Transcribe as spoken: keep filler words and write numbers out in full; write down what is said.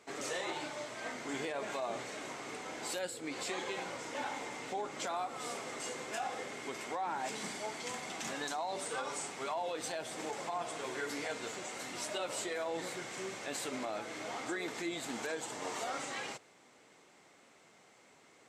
Today we have uh, sesame chicken, pork chops with rice, and then also we always have some more pasta over here. We have the, the stuffed shells and some uh, green peas and vegetables.